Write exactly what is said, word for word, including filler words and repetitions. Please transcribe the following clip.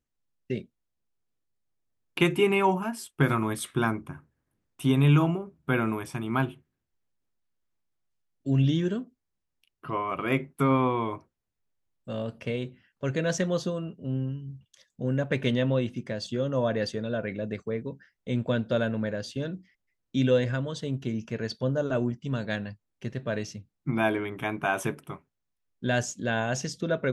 Sí. ¿Qué tiene hojas, pero no es planta? Tiene lomo, pero no es animal. ¿Un libro? Correcto. Ok. ¿Por qué no hacemos un, un- una pequeña modificación o variación a las reglas de juego en cuanto a la numeración y lo dejamos en que el que responda la última gana? ¿Qué te parece? Dale, me encanta, acepto. Las, la haces tú la